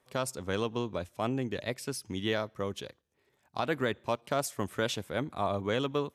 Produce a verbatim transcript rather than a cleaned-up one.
podcast available by funding the Access Media project. Other great podcasts from Fresh F M are available